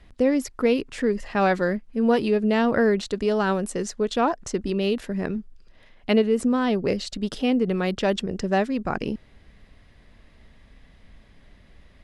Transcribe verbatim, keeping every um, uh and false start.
There is great truth, however, in what you have now urged of the allowances which ought to be made for him, and it is my wish to be candid in my judgment of everybody.